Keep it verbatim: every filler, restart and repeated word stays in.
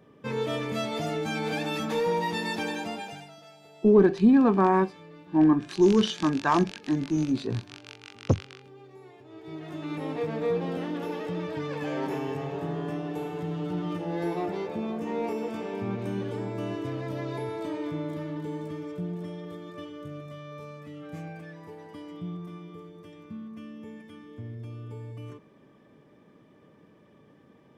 Oer it hiele waad hongen floers fan damp en dieze.